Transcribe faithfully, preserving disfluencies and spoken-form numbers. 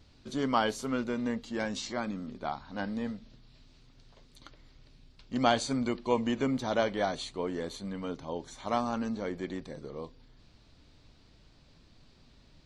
주의 말씀을 듣는 귀한 시간입니다. 하나님, 이 말씀 듣고 믿음 자라게 하시고 예수님을 더욱 사랑하는 저희들이 되도록